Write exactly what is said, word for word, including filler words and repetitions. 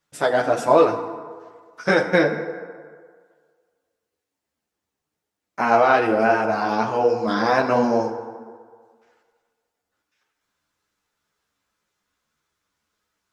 esa casa sola. A varios carajo, humano.